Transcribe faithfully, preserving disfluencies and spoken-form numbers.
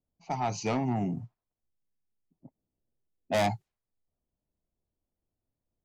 essa razão não. É,